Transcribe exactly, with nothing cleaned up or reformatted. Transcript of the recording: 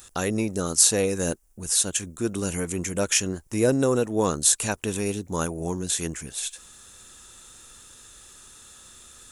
I need not say that, with such a good letter of introduction, the unknown at once captivated my warmest interest.